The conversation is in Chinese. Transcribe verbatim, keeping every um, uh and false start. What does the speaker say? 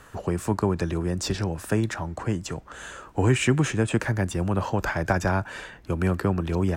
回复各位的留言，其实我非常愧疚。我会时不时的去看看节目的后台，大家有没有给我们留言